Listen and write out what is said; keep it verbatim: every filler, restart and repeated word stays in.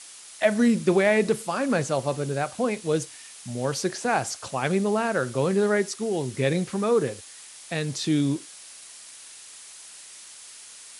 every, the way I had defined myself up until that point was more success, climbing the ladder, going to the right school, getting promoted. And to